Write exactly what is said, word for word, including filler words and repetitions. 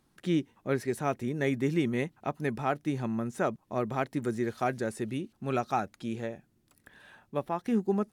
کی اور اس کے ساتھ ہی نئی دہلی میں اپنے بھارتی ہم منصب اور بھارتی وزیر خارجہ سے بھی ملاقات کی ہے۔ وفاقی حکومت